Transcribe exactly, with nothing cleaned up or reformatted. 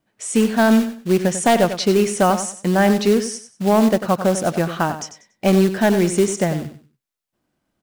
Sihan, with a side of chili sauce and lime juice, warm the cockles of your heart, and you can't resist them.